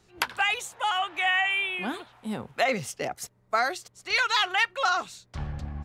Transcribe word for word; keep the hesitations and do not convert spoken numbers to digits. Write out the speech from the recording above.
Baseball game! What? Ew. Baby steps. First, steal that lip gloss.